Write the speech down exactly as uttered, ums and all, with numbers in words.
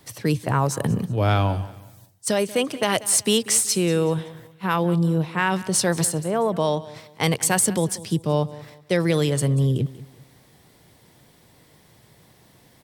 three thousand. Wow. So I think that speaks to how when you have the service available and accessible to people, there really is a need.